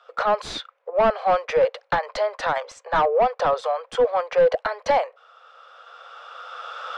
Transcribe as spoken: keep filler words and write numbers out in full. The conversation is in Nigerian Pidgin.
Count one hundred ten times. Now one thousand two hundred ten.